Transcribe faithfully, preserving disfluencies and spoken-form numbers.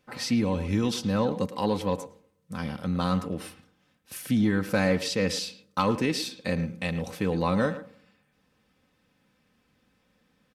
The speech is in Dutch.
zie je al heel snel dat alles wat nou ja, een maand of vier, vijf, zes oud is en, en nog veel langer,